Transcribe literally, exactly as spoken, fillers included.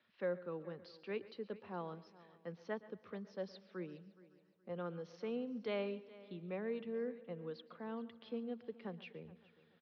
Ferko went straight to the palace and set the princess free, and on the same day he married her and was crowned king of the country.